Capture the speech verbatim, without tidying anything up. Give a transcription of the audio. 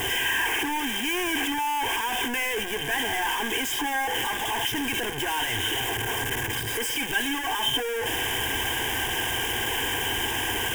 तो ये जो आपने ये बेल है, हम इसको अब ऑप्शन की तरफ जा रहे हैं। इसकी वैल्यू आपको